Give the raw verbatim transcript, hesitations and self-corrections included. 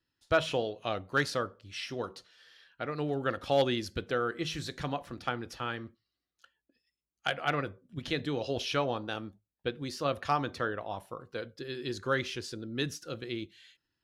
special uh, Gracearchy short. I don't know what we're going to call these, but there are issues that come up from time to time. I, I don't. We can't do a whole show on them, but we still have commentary to offer that is gracious in the midst of a